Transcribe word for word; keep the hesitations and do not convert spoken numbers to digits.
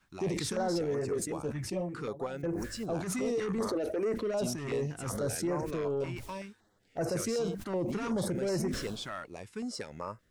dirigir algo de, de ciencia ficción. Aunque sí he visto las películas, eh, hasta cierto, hasta cierto tramo se puede decir.